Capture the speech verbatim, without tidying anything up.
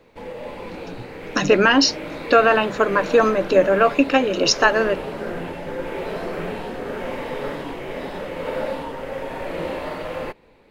Además, toda la información meteorológica y el estado de